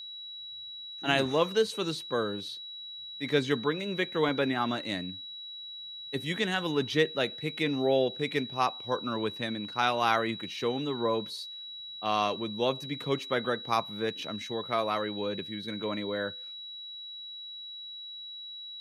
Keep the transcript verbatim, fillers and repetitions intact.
And I love this for the Spurs because you're bringing Victor Wembanyama in. If you can have a legit like pick and roll, pick and pop partner with him and Kyle Lowry, you could show him the ropes. Uh, would love to be coached by Greg Popovich. I'm sure Kyle Lowry would if he was going to go anywhere.